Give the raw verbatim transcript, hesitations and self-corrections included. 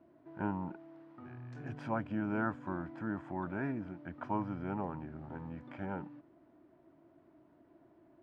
And it's like you're there for three or four days. It closes in on you, and you can't